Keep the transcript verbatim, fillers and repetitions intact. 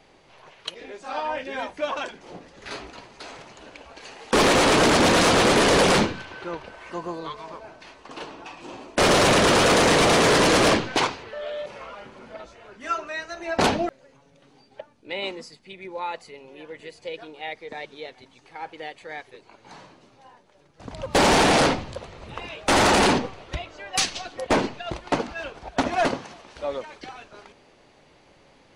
Inside now! Inside! Go, go, go, go. go, go, go. Yo, man, let me have a water. Man, this is P B Watson. We were just taking accurate I D F. Did you copy that traffic? Hey! Make sure that fucker doesn't go through the middle. Go, go.